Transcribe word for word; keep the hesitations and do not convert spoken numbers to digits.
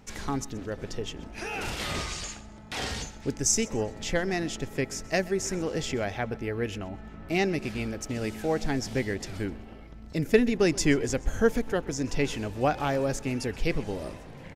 constant repetition. With the sequel, Chair managed to fix every single issue I had with the original, and make a game that's nearly four times bigger to boot. Infinity Blade two is a perfect representation of what iOS games are capable of.